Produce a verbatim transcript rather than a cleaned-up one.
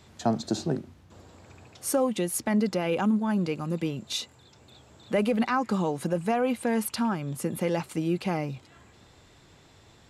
chance to sleep. Soldiers spend a day unwinding on the beach. They're given alcohol for the very first time since they left the U K.